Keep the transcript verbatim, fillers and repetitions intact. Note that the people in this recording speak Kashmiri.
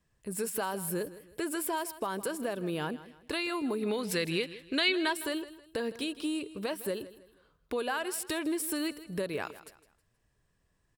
زٕ ساس زٕ تہٕ زٕ ساس پانٛژس درمیان ترٛیٚیو مُہِمو ذٔریعہٕ نٔو نسل تحقیقی ویسل پولارسٹرن سۭتۍ دریافت۔